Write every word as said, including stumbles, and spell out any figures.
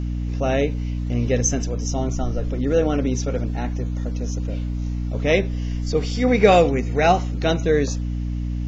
play and get a sense of what the song sounds like, but you really want to be sort of an active participant. Okay? So here we go with Ralph Gunther's